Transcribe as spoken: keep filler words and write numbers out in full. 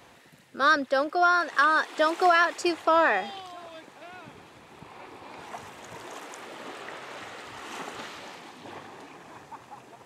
Mom, don't go out, out don't go out too far.